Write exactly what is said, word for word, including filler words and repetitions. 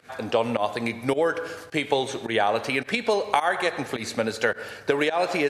and done nothing, ignored people's reality. And people are getting fleeced, Minister. The reality is